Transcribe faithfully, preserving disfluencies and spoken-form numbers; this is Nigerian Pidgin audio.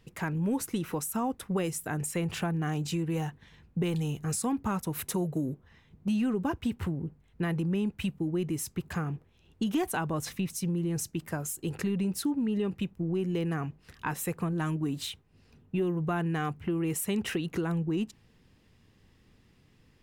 can mostly for southwest and central Nigeria, Benin, and some part of Togo. The Yoruba people na the main people where they speak am. E get about fifty million speakers, including two million people wey learn am as second language. Yoruba na pluricentric language